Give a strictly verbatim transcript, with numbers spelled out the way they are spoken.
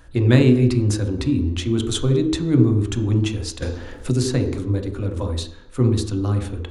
In May eighteen seventeen, she was persuaded to remove to Winchester for the sake of medical advice from Mister Lyford.